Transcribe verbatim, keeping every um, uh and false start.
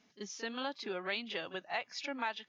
is similar to a ranger with extra magical